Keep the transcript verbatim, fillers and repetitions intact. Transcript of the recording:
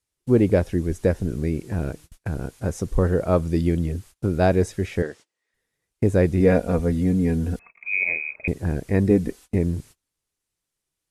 Woody Guthrie was definitely uh, uh, a supporter of the union. That is for sure. His idea of a union uh, ended in